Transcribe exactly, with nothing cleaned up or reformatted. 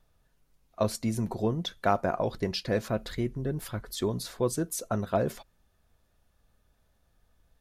Aus diesem Grund gab er auch den stellvertretenden Fraktionsvorsitz an Ralf